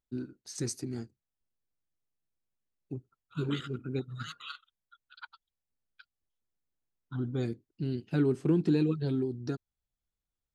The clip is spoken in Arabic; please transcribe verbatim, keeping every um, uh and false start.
السيستم يعني. والخبيث والحاجات دي. على الباك. امم حلو. الفرونت اللي هي الواجهه اللي قدام.